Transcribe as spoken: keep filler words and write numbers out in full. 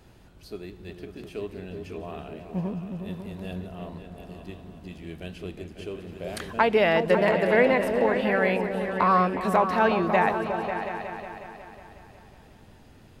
So they, they took the children in July, mm-hmm, mm-hmm. And, and then um, did, did you eventually get the children back? Then? I did. The, the very next court hearing, because um, I'll tell you that